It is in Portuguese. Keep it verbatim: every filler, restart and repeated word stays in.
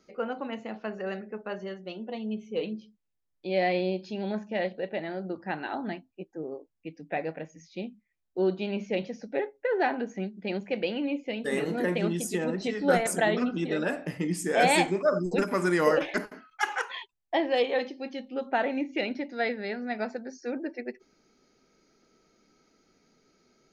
E quando eu comecei a fazer, eu lembro que eu fazia as bem pra iniciante. E aí tinha umas que, dependendo do canal, né, que tu, que tu pega pra assistir, o de iniciante é super pesado, assim. Tem uns que é bem iniciante tem mesmo, um que é tem uns que tipo, o título é pra iniciante. Vida, né? Isso é, é a segunda vida, né, fazendo yoga. Mas aí é tipo o título para iniciante, tu vai ver uns negócios absurdos, eu fico tipo...